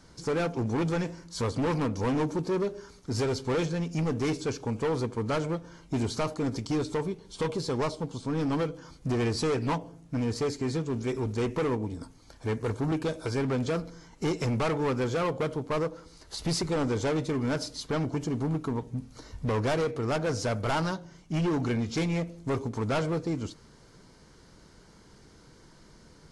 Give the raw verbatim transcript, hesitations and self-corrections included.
Представляват оборудване с възможна двойна употреба. За разпореждане има действащ контрол за продажба и доставка на такива стоки, стоки съгласно постановление номер деветдесет и едно на Министерския съвет от две хиляди и първа година. Република Азербайджан е ембаргова държава, която попада в списъка на държавите и организациите, спрямо които Република България предлага забрана или ограничение върху продажбата и доставката.